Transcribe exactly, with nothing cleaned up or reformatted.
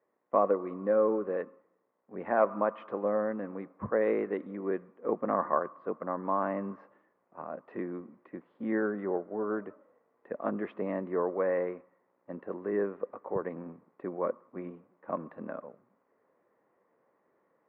Father, we know that we have much to learn, and we pray that you would open our hearts, open our minds uh, to, to hear your word, to understand your way, and to live according to what we come to know.